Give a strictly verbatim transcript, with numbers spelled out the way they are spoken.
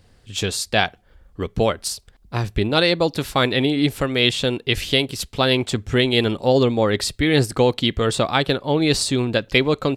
Just that, reports. I've been not able to find any information if Genk is planning to bring in an older, more experienced goalkeeper, so I can only assume that they will continue